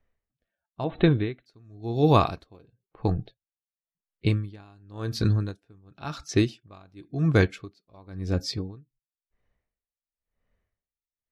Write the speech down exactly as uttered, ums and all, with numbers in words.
Auf dem Weg zum Mururoa-Atoll. Punkt. Im Jahr neunzehnhundertfünfundachtzig war die Umweltschutzorganisation